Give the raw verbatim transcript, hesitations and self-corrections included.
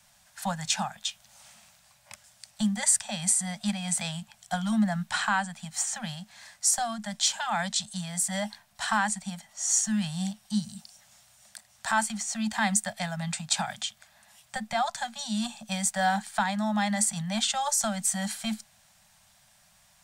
for the charge. In this case, it is a aluminum positive three, so the charge is positive three E. Positive three times the elementary charge. The delta V is the final minus initial, so it's fifty.